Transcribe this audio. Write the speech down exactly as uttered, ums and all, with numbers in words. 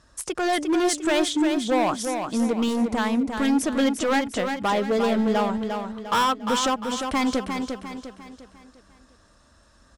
Administration was, in the meantime, principally directed by William Laud, Archbishop of Canterbury.